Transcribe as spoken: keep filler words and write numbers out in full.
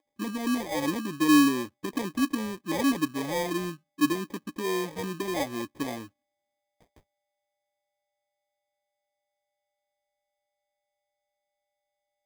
na Jami'ar Ahmadu Bello ta kan titin Muhammadu Buhari idan ka fito Hamdala Hotel.